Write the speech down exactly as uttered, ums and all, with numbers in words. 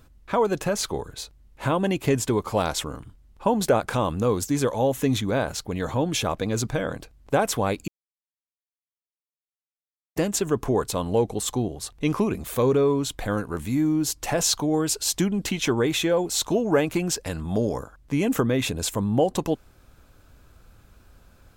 How are the test scores? How many kids to a classroom? Homes dot com knows these are all things you ask when you're home shopping as a parent. That's why extensive reports on local schools, including photos, parent reviews, test scores, student-teacher ratio, school rankings, and more. The information is from multiple